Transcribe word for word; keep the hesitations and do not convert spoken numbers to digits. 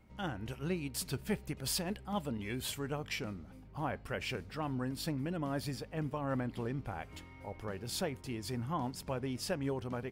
and leads to fifty percent oven use reduction. High-pressure drum rinsing minimises environmental impact. Operator safety is enhanced by the semi-automatic